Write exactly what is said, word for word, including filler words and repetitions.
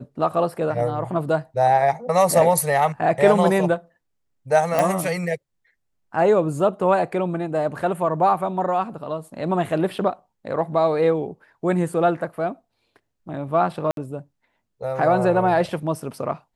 لا خلاص كده احنا يعني رحنا في ده. ده احنا ناقصه هيأك- مصر يا عم، هي هياكلهم منين ناقصه. ده؟ ده احنا احنا مش اه. لاقيين. ايوه بالظبط، هو ياكلهم منين ده؟ يبقى خلف اربعه فاهم مره واحده خلاص، يا اما ما يخلفش بقى يروح بقى وايه و... وانهي سلالتك فاهم. ما ينفعش خالص ده. حيوان زي ده ما ناكل. يعيش في مصر بصراحه.